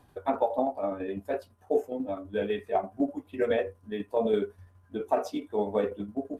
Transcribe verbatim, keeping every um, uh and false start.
importante, hein, une fatigue profonde. Hein. Vous allez faire beaucoup de kilomètres, les temps de, de pratique on va être beaucoup